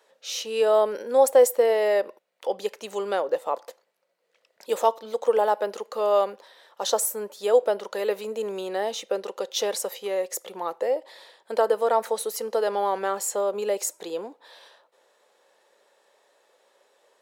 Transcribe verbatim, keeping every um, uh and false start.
Și uh, nu ăsta este obiectivul meu, de fapt. Eu fac lucrurile alea pentru că așa sunt eu, pentru că ele vin din mine și pentru că cer să fie exprimate. Într-adevăr, am fost susținută de mama mea să mi le exprim.